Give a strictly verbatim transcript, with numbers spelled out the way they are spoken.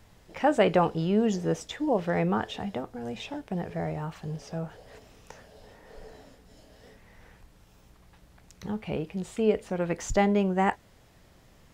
because I don't use this tool very much, I don't really sharpen it very often. So, okay, you can see it's sort of extending that.